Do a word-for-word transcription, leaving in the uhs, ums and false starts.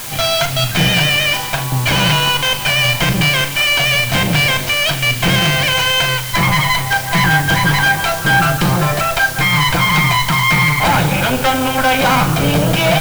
ஆயிரம் கண்ணுடையா இங்கே